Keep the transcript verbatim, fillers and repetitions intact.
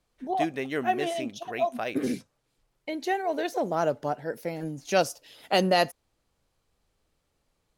well, dude, then you're I missing mean, general, great fights. In general, there's a lot of butthurt fans just, and that's